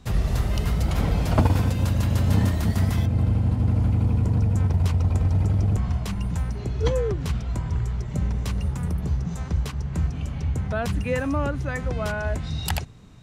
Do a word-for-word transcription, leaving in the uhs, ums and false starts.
About to get a motorcycle wash.